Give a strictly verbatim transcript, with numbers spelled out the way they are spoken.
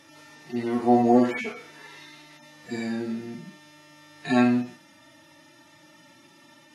in your home workshop. Um, and